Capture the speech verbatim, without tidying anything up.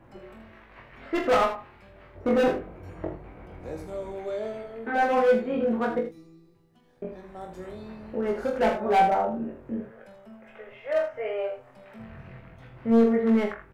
C'est pas. C'est bon. Ah non, j'ai dit, une droite. Ou les trucs là pour la barbe. Je te jure, c'est... C'est révolutionnaire.